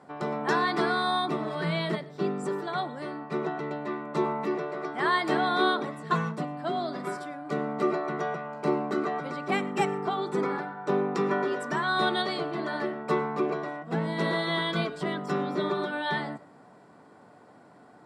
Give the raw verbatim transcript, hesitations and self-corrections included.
I know the way that keeps a flowing. I know it's hot or cold, it's true. Cause you can't get cold tonight. It's bound to leave you light when it transfers on the rise.